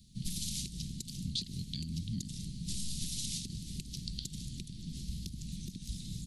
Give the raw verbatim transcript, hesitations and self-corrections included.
Should look down in here.